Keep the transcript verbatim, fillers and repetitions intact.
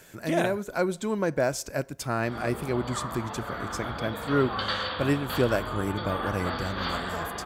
I yeah. mean, I was I was doing my best at the time. I think I would do some things differently the second time through, but I didn't feel that great about what I had done when I left.